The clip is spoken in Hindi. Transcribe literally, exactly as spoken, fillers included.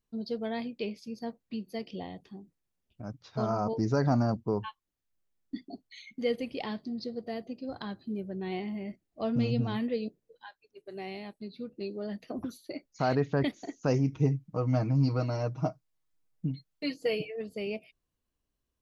मुझे बड़ा ही टेस्टी सा पिज्जा खिलाया था। अच्छा, और वो पिज्जा खाना है आपको? जैसे कि आपने मुझे बताया था कि वो आप ही ने बनाया है, और मैं हम्म ये हम्म। मान रही हूँ कि वो आप ही ने बनाया है, आपने झूठ नहीं बोला था मुझसे। सारे फैक्ट्स सही थे और मैंने ही बनाया था। हम्म। फिर सही है, फिर सही है।